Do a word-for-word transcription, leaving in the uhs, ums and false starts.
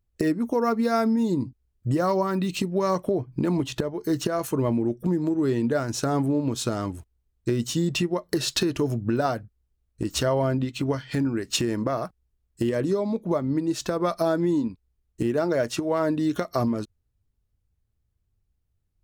Ebikolwa bya Amin byawandiikibwako ne mu kitabo ekyafuluma mu lukumi mu lwenda nsanvu mu musanvu ekiyitibwa A State of Blood ekyawandiikibwa Henry Chemba eyali omu ku baminisita ba Amin era nga yakiwandiika amazu